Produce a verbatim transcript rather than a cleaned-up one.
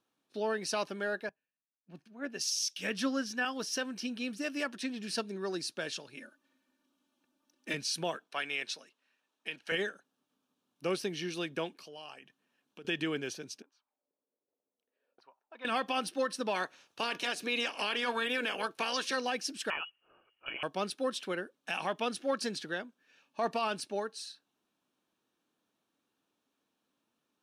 Flooring South America, with where the schedule is now with seventeen games, they have the opportunity to do something really special here. And smart financially. And fair. Those things usually don't collide, but they do in this instance. Well, again, Harp on Sports, The Bar, podcast media, audio, radio network. Follow, share, like, subscribe. Harp on Sports Twitter, at Harp on Sports Instagram, Harp on Sports